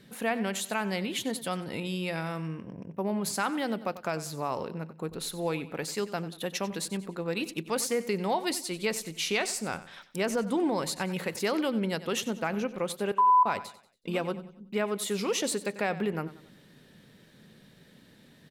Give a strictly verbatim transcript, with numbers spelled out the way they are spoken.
Реально очень странная личность, он и, эм, по-моему, сам меня на подкаст звал, на какой-то свой, и просил там о чем-то с ним поговорить. И после этой новости, если честно, я задумалась, а не хотел ли он меня точно так же просто р***ать. Я вот, я вот сижу сейчас и такая, блин, а